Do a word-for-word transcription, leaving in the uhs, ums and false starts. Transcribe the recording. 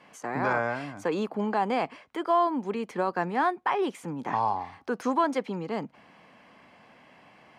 있어요. 네. 그래서 이 공간에 뜨거운 물이 들어가면 빨리 익습니다. 아. 또 두 번째 비밀은